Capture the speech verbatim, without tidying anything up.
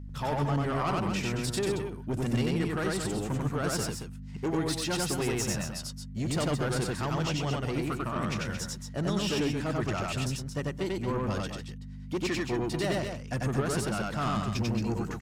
Call them on your auto insurance too, with the Name Your Price tool from Progressive. It works just the way it sounds. You tell Progressive how much you want to pay for car insurance, and they'll show you coverage options that fit your budget. Get your quote today at progressive dot com to join the over